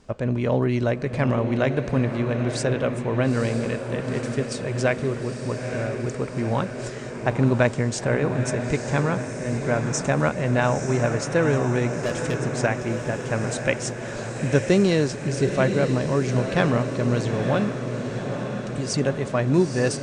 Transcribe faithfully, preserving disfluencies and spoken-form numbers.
up, and we already like the camera, we like the point of view, and we've set it up for rendering, and it, it, it fits exactly with what, what, uh, with what we want. I can go back here in stereo and say pick camera and grab this camera, and now we have a stereo rig that fits exactly that camera space. The thing is, is if I grab my original camera, camera zero one, you see that if I move this,